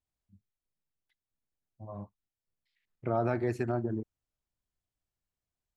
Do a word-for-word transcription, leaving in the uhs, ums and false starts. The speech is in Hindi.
हाँ, राधा कैसे ना जले।